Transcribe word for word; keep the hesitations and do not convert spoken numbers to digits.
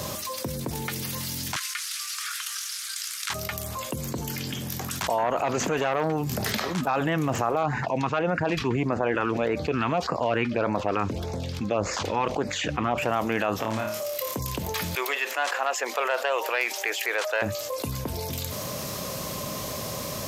और अब इसमें जा रहा हूँ डालने मसाला, और मसाले में खाली दो ही मसाले डालूंगा, एक तो नमक और एक गरम मसाला, बस। और कुछ अनाप शनाप नहीं डालता हूँ मैं, क्योंकि जितना खाना सिंपल रहता है उतना ही टेस्टी रहता है।